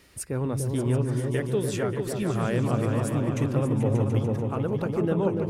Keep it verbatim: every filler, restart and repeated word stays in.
nastínil, jak to s žákovským hájem a věhlasným učitelem mohlo být, anebo taky nemohlo.